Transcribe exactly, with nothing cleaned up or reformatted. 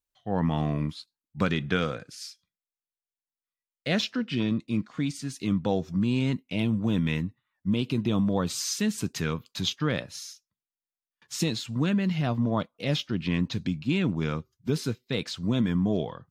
hormones, but it does. Estrogen increases in both men and women, making them more sensitive to stress. Since women have more estrogen to begin with, this affects women more.